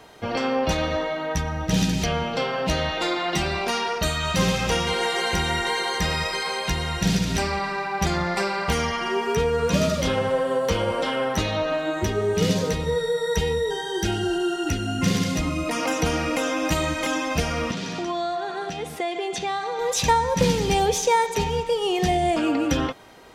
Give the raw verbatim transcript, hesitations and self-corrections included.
我在边悄悄地流下几滴泪，